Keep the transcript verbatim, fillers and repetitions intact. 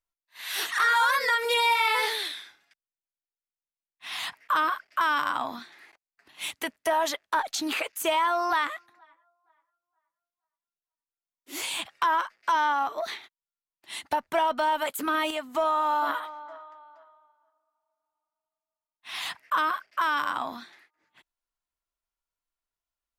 A on na mnie. О-оу, ты тоже очень хотела. О-оу, попробовать моего. О-оу.